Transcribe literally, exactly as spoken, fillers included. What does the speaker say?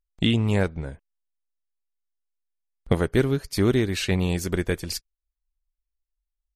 И не одна. Во-первых, теория решения изобретательских.